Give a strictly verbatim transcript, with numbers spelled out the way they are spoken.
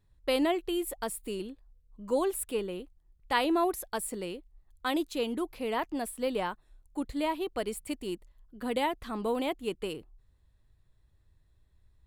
Penalties असतील, goals केले, टाईमआऊट्स असले आणि चेंडू खेळात नसलेल्या कुठल्याही परिस्थितीत घड्याळ थांबवण्यात येते.